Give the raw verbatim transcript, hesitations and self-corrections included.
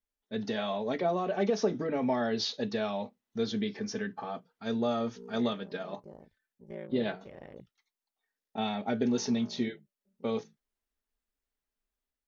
Adele, like a lot of, I guess like Bruno Mars, Adele, those would be considered pop. I love I They're love really Adele. good. They're really Yeah. good. Uh, I've been listening to Um, both